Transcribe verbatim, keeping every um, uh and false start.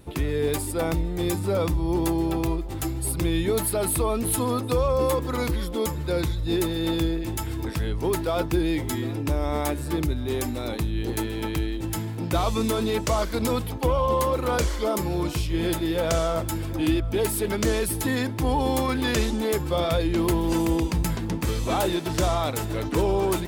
Кесами зовут, смеются солнцу добрых, ждут дождей. Живут адыги на земле моей. Давно не пахнут порохом ущелья, и песен вместе пули не поют. Бывает жарко только